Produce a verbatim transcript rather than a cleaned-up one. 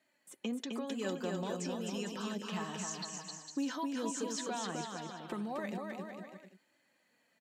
Integral Yoga Multimedia Podcast. We hope you'll subscribe for more information.